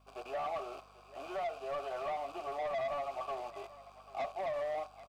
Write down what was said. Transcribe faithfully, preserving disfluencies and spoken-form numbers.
தெரியாமல் இந்திராதி தேவதை எல்லாம் வந்து பெருமாள் ஆராதனை மட்டும் உண்டு. அப்போ